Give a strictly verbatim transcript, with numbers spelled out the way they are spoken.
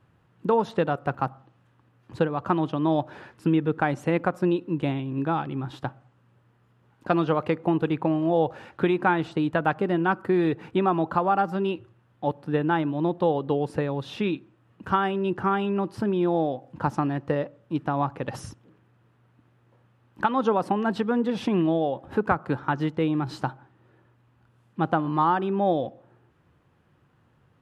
どうしてだったか。それは彼女の罪深い生活に原因がありました。彼女は結婚と離婚を繰り返していただけでなく、今も変わらずに夫でない者と同棲をし、会員に会員の罪を重ねていたわけです。彼女はそんな自分自身を深く恥じていました。また周りも